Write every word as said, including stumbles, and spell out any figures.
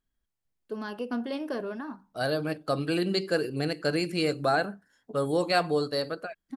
तुम आके कंप्लेन करो ना। अरे मैं कंप्लेन भी कर मैंने करी थी एक बार। पर वो क्या बोलते हैं पता है?